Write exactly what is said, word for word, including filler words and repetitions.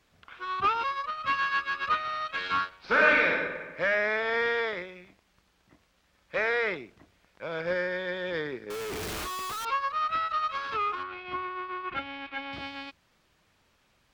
Sing it! Hey, hey, uh, hey, hey.